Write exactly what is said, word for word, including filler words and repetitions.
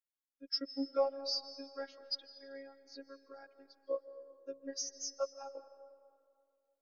The triple goddess is referenced in Marianne Zimmer Bradley's book, The Mists of Avalon.